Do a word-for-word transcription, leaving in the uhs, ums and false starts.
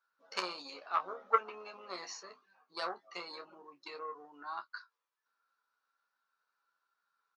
yawuteye, ahubwo nimwe mwese yawuteye mu rugero runaka.